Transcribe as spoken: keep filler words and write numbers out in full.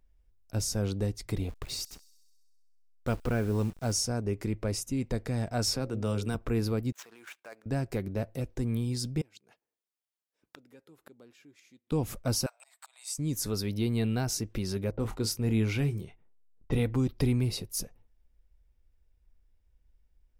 осаждать крепость. По правилам осады крепостей, такая осада должна производиться лишь тогда, когда это неизбежно. Подготовка больших щитов, осадных колесниц, возведение насыпей, заготовка снаряжения требует три месяца.